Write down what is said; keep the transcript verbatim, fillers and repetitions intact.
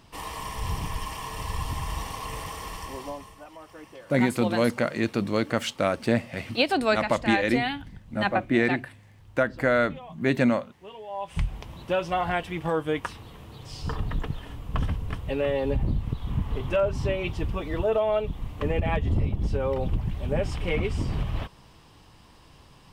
Tak je to, dvojka, je to dvojka v štáte. Hej. Je to dvojka na papieri, v štáte. Na, na papieri. Tak, tak uh, viete, no... Does not have to be perfect. And then it does say to put your lid on and then agitate. So in this case...